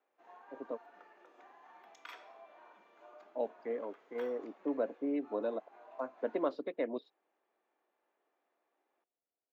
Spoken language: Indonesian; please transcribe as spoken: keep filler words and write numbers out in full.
Aku tahu. Oke oke, itu berarti bolehlah. Wah, berarti masuknya kayak mus